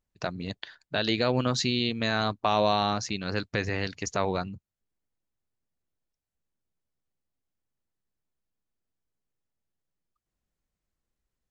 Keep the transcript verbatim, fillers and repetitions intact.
también. La Liga uno sí me da pava si no es el P S G el que está jugando.